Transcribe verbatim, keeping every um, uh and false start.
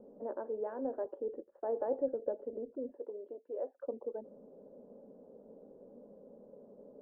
eine Ariane-Rakete zwei weitere Satelliten für den G P S-Konkurrenten